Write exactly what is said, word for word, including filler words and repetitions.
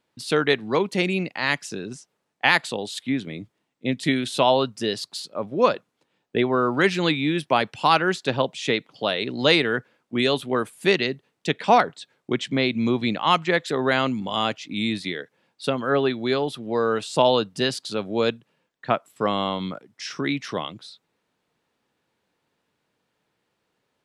inserted rotating axes, axles, excuse me, into solid discs of wood. They were originally used by potters to help shape clay. Later, wheels were fitted to carts, which made moving objects around much easier. Some early wheels were solid discs of wood cut from tree trunks.